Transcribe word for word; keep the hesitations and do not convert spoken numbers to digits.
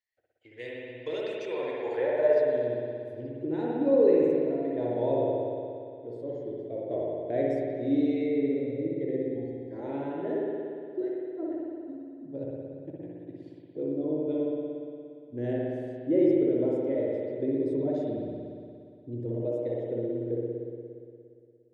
E vem um bando de homem correr atrás de mim. Na violência pra pegar a bola, eu só chuto. Falo, ó, pega isso aqui, não vim querendo buscar, né? Eu não, não, né? E é isso, por exemplo, basquete. Tudo bem que eu sou baixinho. Então no basquete também nunca